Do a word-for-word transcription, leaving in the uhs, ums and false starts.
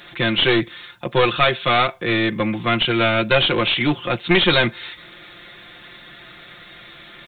כאנשי הפועל חיפה, במובן של הדשא או השיוך העצמי שלהם,